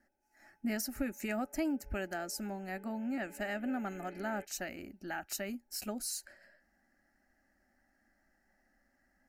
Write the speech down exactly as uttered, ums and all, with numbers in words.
Det är så sjukt, för jag har tänkt på det där så många gånger. För även när man har lärt sig, lärt sig slåss,